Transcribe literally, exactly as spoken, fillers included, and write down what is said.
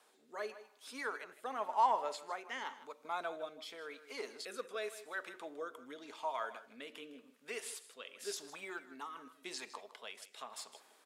right here in front of all of us right now. What nine oh one Cherry is, is a place where people work really hard making this place, this weird non-physical place, possible.